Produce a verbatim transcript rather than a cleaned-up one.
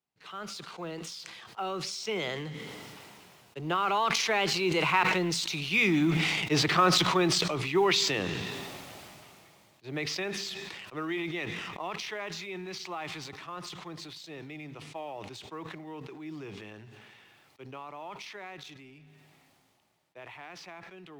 consequence of sin. But not all tragedy that happens to you is a consequence of your sin. Does it make sense? I'm going to read it again. All tragedy in this life is a consequence of sin, meaning the fall, this broken world that we live in. But not all tragedy that has happened or